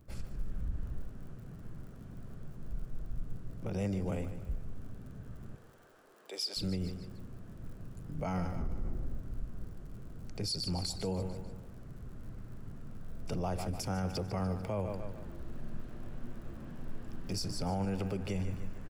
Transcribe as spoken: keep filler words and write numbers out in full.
But anyway, this is me, Byron. This is my story. The life and times of Byron Poe. This is only the beginning.